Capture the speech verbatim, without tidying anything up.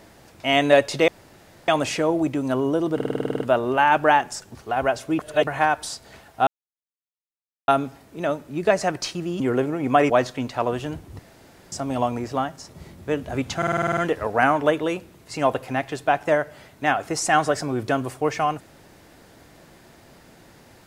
And uh, today on the show, we're doing a little bit of a lab rats, lab rats replay perhaps. Uh, um, you know, you guys have a T V in your living room. You might have widescreen television, something along these lines. Have you turned it around lately? You've seen all the connectors back there? Now, if this sounds like something we've done before, Sean,